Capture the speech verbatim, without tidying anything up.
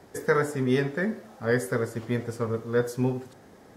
Este recipiente, a este recipiente, so let's move